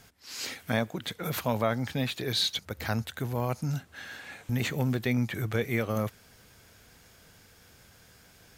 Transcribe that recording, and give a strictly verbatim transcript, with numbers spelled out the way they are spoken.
Naja gut, Frau Wagenknecht ist bekannt geworden, nicht unbedingt über ihre